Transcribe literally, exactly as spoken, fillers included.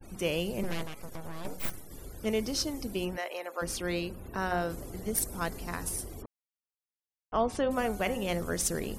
day in my neck of the woods. In addition to being the anniversary of this podcast, also my wedding anniversary.